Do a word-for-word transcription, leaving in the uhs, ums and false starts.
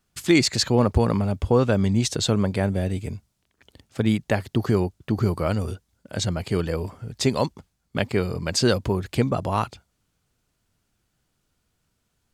flest skal skrive under på, når man har prøvet at være minister, så vil man gerne være det igen. Fordi der, du, kan jo, du kan jo gøre noget. Altså, man kan jo lave ting om. Man, kan jo, man sidder jo på et kæmpe apparat.